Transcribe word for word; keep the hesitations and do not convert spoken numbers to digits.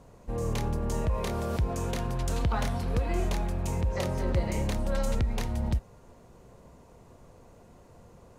fanciulle senza aderenza.